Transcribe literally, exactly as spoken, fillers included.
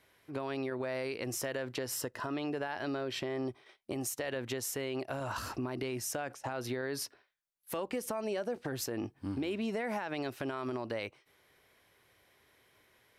going your way, instead of just succumbing to that emotion, instead of just saying, ugh, my day sucks, how's yours? Focus on the other person. Mm-hmm. Maybe they're having a phenomenal day.